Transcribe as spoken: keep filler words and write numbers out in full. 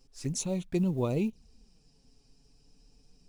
since I've been away?